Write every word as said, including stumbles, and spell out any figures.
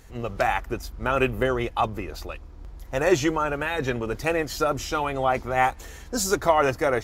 in the back that's mounted very obviously. And as you might imagine, with a ten inch sub showing like that, this is a car that's got a